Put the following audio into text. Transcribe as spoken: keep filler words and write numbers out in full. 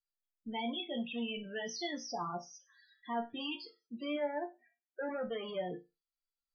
Many country and western stars have played there over the years.